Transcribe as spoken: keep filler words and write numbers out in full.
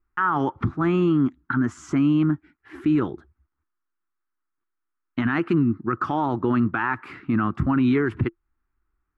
out playing on the same field. And I can recall going back, you know, twenty years